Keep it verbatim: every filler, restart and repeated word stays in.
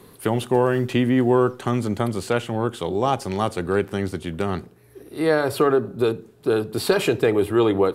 Film scoring, T V work, tons and tons of session work, so lots and lots of great things that you've done. Yeah, sort of the, the, the session thing was really what